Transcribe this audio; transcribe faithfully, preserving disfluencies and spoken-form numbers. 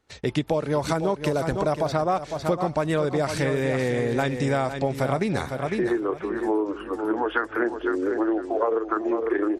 Equipo riojano que la temporada pasada fue compañero de viaje de la entidad ponferradina. Sí, lo tuvimos, lo tuvimos enfrente. Bueno, un jugador también que